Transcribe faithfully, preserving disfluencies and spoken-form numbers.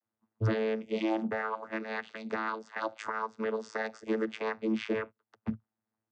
Then Ian Bell and Ashley Giles helped Trials Middlesex in the championship.